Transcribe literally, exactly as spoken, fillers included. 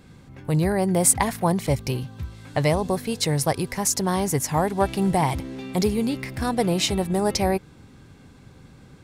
when you're in this F one fifty. Available features let you customize its hard-working bed and a unique combination of military